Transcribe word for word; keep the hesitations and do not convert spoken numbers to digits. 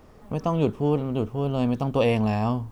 ไม่ต้องหยุดพูดหยุดพูดเลยไม่ต้องตัวเองแล้ว